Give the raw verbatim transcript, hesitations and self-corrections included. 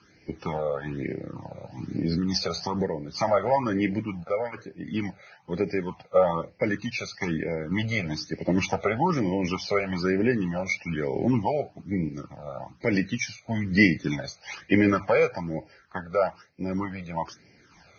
это из Министерства обороны. Самое главное, не будут давать им вот этой вот а, политической а, медийности, потому что Пригожин, он же своими заявлениями, он что делал? Он вел а, политическую деятельность. Именно поэтому, когда мы видим